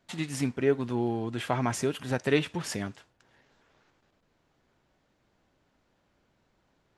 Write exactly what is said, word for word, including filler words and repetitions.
de desemprego do, dos farmacêuticos é três por cento.